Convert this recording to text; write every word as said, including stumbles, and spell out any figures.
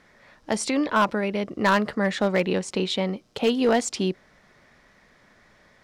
A student-operated, non-commercial radio station, K U S T,